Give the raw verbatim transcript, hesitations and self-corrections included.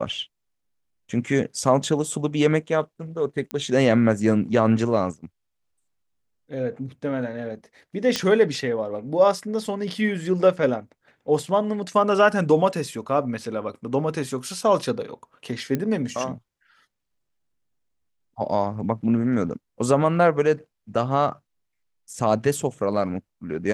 var. Çünkü salçalı sulu bir yemek yaptığında o tek başına yenmez. Yan, yancı lazım. Evet, muhtemelen evet. Bir de şöyle bir şey var bak. Bu aslında son iki yüz yılda falan. Osmanlı mutfağında zaten domates yok abi, mesela bak. Domates yoksa salça da yok. Keşfedilmemiş Aa, çünkü. aa, bak bunu bilmiyordum. O zamanlar böyle daha sade sofralar mı kuruluyordu?